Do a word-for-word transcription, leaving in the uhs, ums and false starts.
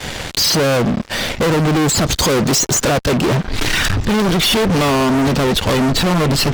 с ეროვნული უსაფრთხოების სტრატეგია. პირველ რიგში მინდა დავიწყო იმით, რომ როდესაც